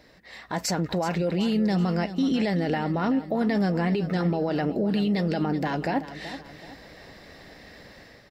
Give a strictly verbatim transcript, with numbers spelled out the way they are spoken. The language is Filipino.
at sanktuaryo rin ng mga iilan na lamang o nanganganib ng mawalang uri ng laman dagat